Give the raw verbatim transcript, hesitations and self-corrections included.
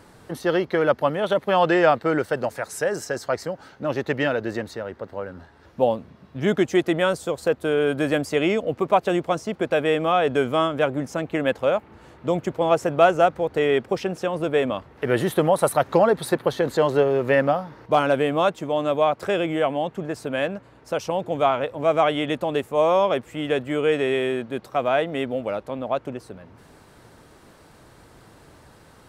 Une série que la première, j'appréhendais un peu le fait d'en faire seize, seize fractions. Non, j'étais bien à la deuxième série, pas de problème. Bon, vu que tu étais bien sur cette deuxième série, on peut partir du principe que ta V M A est de vingt virgule cinq kilomètres heure. Donc tu prendras cette base là pour tes prochaines séances de V M A. Et bien justement, ça sera quand les, ces prochaines séances de V M A? Ben, la V M A, tu vas en avoir très régulièrement, toutes les semaines, sachant qu'on va, on va varier les temps d'effort et puis la durée des, de travail, mais bon voilà, tu en auras toutes les semaines.